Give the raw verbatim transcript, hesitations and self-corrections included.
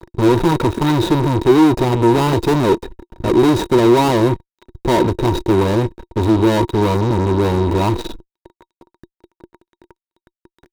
Now if I can find something to eat, I'll be right in it, at least for a while, thought the castaway as he walked along on the warm grass.